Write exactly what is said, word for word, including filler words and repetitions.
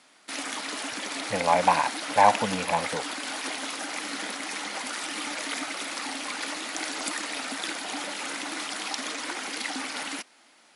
หนึ่งร้อยบาทแล้วคุณมีความสุข